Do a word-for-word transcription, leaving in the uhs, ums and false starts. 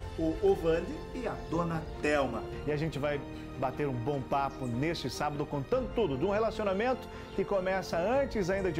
o Ovande e a dona Thelma. E a gente vai bater um bom papo neste sábado, contando tudo de um relacionamento que começa antes ainda de